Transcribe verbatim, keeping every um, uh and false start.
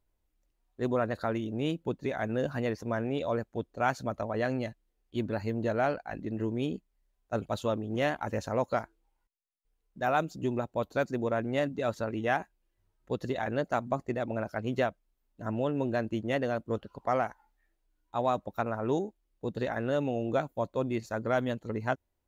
Liburannya kali ini, Putri Ane hanya ditemani oleh putra sematawayangnya, Ibrahim Jalal Andin Rumi, tanpa suaminya Arya Saloka. Dalam sejumlah potret liburannya di Australia, Putri Ane tampak tidak mengenakan hijab, namun menggantinya dengan penutup kepala. Awal pekan lalu, Putri Ane mengunggah foto di Instagram yang terlihat